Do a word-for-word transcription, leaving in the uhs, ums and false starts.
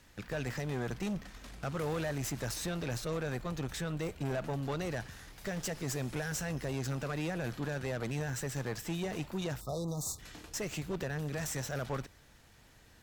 El alcalde Jaime Bertín aprobó la licitación de las obras de construcción de La Bombonera, cancha que se emplaza en calle Santa María a la altura de avenida César Ercilla y cuyas faenas se ejecutarán gracias al aporte